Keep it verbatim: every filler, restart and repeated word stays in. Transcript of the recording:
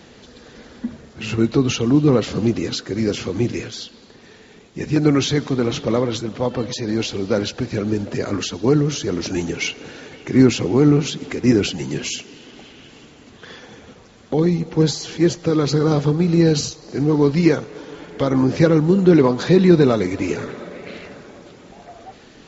Sobre todo saludo a las familias, queridas familias. Y haciéndonos eco de las palabras del Papa, quisiera yo saludar especialmente a los abuelos y a los niños. Queridos abuelos y queridos niños. Hoy, pues, fiesta de la Sagrada Familia, es el nuevo día para anunciar al mundo el Evangelio de la alegría.